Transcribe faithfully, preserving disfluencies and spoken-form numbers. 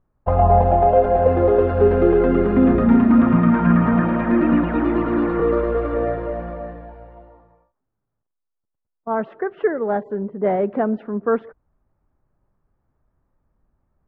Our scripture lesson today comes from First